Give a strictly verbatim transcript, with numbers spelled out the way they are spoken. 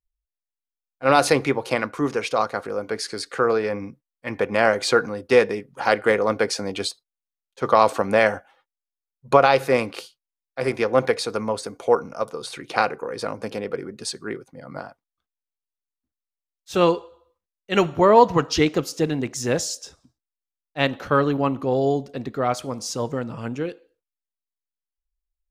And I'm not saying people can't improve their stock after the Olympics, because Curly and, and Bednarik certainly did. They had great Olympics and they just took off from there. But I think I think the Olympics are the most important of those three categories. I don't think anybody would disagree with me on that. So in a world where Jacobs didn't exist and Curly won gold and DeGrasse won silver in the hundred,